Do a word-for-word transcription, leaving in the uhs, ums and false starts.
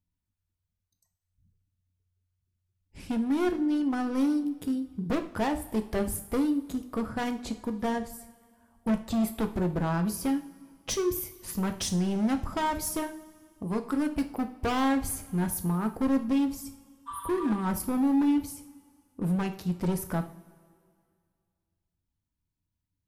Химерний, маленький, бокастий, товстенький коханчик удався, у тісто прибрався, чимсь смачним напхався, в окропі купавсь, на смак уродивсь, куй маслом умивсь, в макі тріска